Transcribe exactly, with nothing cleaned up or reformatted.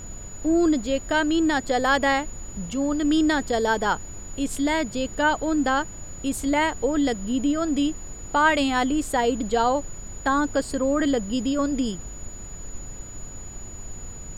हून जेह्का म्हीना चला दा ऐ जून म्हीना चला दा इसलै जेह्का होंदा इसलै ओह् लग्गी दी होंदी प्हाड़ें आह्‌ली साइड जाओ तां कसरोड़ लग्गी दी होंदी।